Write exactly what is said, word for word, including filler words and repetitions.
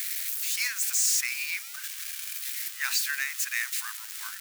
She is the same yesterday, today, and forevermore.